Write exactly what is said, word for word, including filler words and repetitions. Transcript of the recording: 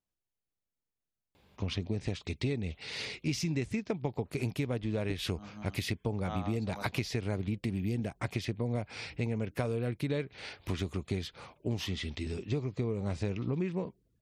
consecuencias que tiene, y sin decir tampoco que, en qué va a ayudar eso uh-huh. a que se ponga ah, vivienda, a que se rehabilite vivienda, a que se ponga en el mercado del alquiler, pues yo creo que es un sinsentido. Yo creo que van a hacer lo mismo